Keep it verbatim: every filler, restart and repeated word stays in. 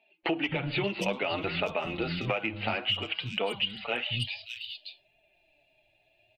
Publikationsorgan des Verbandes war die Zeitschrift Deutsches Recht.